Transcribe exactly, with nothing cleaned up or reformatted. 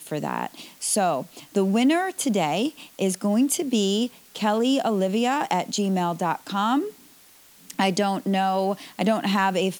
for that. So the winner today is going to be kelly olivia at gmail dot com. I don't know. I don't have a